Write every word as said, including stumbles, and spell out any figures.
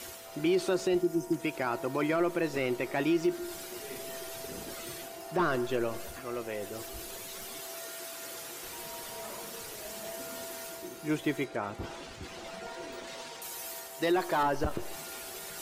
Bisso assente giustificato. Bogliolo presente. Calisi. D'Angelo. Non lo vedo. Giustificato. Della Casa.